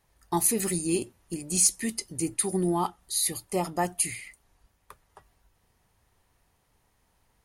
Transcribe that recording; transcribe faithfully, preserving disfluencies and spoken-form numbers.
En février, il dispute des tournois sur terre battue.